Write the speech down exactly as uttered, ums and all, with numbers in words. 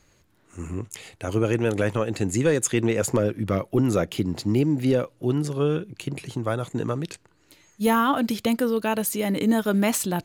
Mhm. Darüber reden wir dann gleich noch intensiver. Jetzt reden wir erstmal über unser Kind. Nehmen wir unsere kindlichen Weihnachten immer mit? Ja, und ich denke sogar, dass sie eine innere Messlatte